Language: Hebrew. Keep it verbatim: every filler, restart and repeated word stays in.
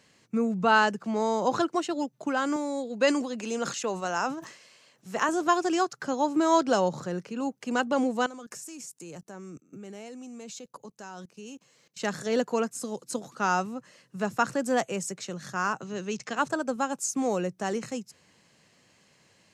מעובד, כמו אוכל כמו שכולנו, רובנו רגילים לחשוב עליו, ואז עברת להיות קרוב מאוד לאוכל, כאילו כמעט במובן המרקסיסטי. אתה מנהל מין משק אוטרקי, שאחראי לכל הצורכיו, והפכת את זה לעסק שלך, והתקרבת לדבר עצמו, לתהליך הייצור.